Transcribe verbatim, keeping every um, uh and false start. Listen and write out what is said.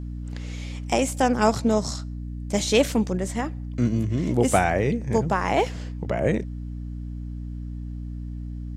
Er ist dann auch noch der Chef vom Bundesheer. Mhm, wobei. Ist, ja. Wobei. Wobei.